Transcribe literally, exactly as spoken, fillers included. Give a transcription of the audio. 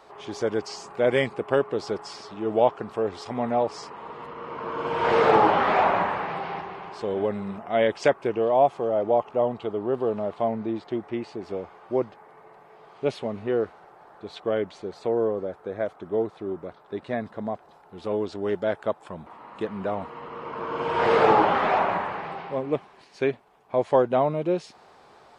She said, "It's that ain't the purpose. It's you're walking for someone else." So when I accepted her offer, I walked down to the river and I found these two pieces of wood. This one here describes the sorrow that they have to go through, but they can't come up. There's always a way back up from getting down. Well, look, see how far down it is?